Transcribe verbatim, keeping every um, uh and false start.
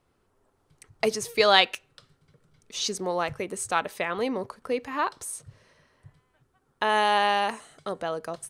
I just feel like she's more likely to start a family more quickly, perhaps. Uh, oh, Bella Goth's